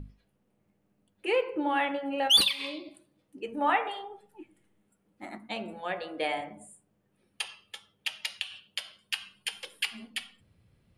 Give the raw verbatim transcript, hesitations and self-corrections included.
Good morning, lovely. Good morning. Good morning, Dance.